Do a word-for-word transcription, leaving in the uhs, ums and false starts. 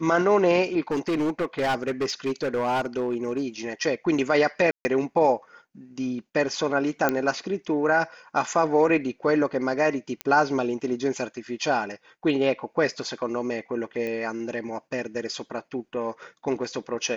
ma non è il contenuto che avrebbe scritto Edoardo in origine, cioè quindi vai a perdere un po' di personalità nella scrittura a favore di quello che magari ti plasma l'intelligenza artificiale. Quindi ecco, questo secondo me è quello che andremo a perdere soprattutto con questo processo.